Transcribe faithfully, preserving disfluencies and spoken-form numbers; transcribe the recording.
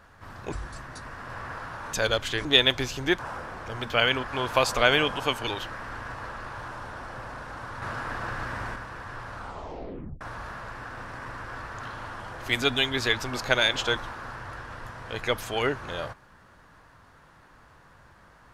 Und Zeit abstellen wir ein bisschen dit. Mit zwei Minuten und fast drei Minuten fahren wir los. Ich finde es halt nur irgendwie seltsam, dass keiner einsteigt. Ich glaube voll, naja.